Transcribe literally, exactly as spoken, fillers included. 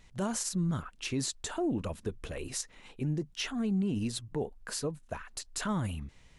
Thus much is told of the place in the Chinese books of that time.